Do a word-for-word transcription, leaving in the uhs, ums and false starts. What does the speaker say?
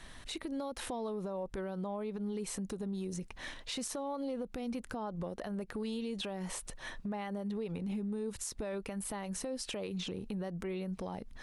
She could not follow the opera nor even listen to the music. She saw only the painted cardboard and the queerly dressed men and women who moved, spoke and sang so strangely in that brilliant light.